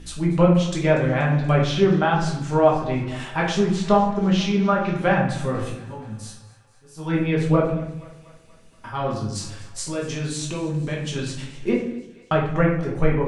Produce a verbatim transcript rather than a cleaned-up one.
We bunched together and, by sheer mass and ferocity, actually stopped the machine-like advance for a few moments. Miscellaneous weapons, houses, sledges, stone benches. It might break the Quabo